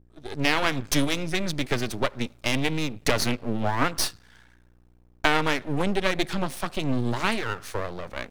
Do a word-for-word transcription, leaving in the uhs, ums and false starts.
now I'm doing things because it's what the enemy doesn't want. And I'm like, when did I become a fucking liar for a living?